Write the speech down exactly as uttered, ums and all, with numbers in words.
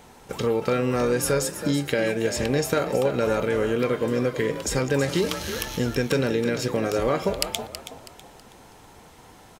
rebotar en una de esas y caer ya sea en esta o la de arriba. Yo les recomiendo que salten aquí e intenten alinearse con la de abajo.